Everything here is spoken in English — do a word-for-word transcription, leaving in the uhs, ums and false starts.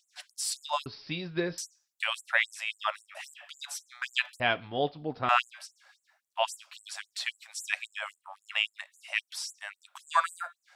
Solo sees this, goes crazy on him, beats Madcap multiple times. Also gives him two consecutive running hips in the corner.